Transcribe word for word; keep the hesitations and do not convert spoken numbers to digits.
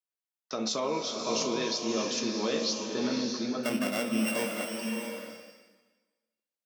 Tan sols el sud-est i el sud-oest tenen un clima temperat i neutral.